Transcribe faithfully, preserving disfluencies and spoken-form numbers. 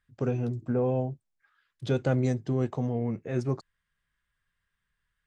Por ejemplo, yo también tuve como un Xbox